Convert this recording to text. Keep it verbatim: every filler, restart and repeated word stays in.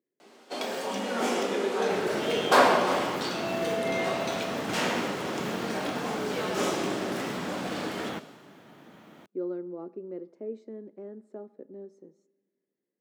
You'll learn walking meditation and self-hypnosis.